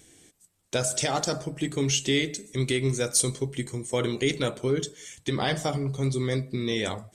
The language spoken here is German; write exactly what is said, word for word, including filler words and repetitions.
Das Theaterpublikum steht, im Gegensatz zum Publikum vor dem Rednerpult, dem einfachen Konsumenten näher.